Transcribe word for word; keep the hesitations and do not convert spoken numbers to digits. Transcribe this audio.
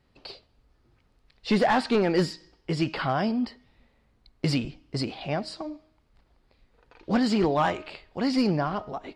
She's asking him, is, is he kind? Is he, is he handsome? What is he like? What is he not like?